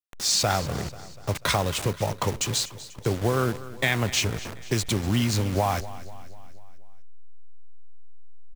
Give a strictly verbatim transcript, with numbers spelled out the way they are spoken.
salary of college football coaches. The word amateur is the reason why